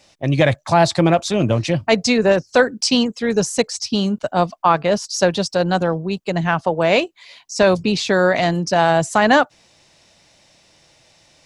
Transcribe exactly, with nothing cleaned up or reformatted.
And you got a class coming up soon, don't you? I do, the thirteenth through the sixteenth of August. So just another week and a half away. So be sure and uh, sign up.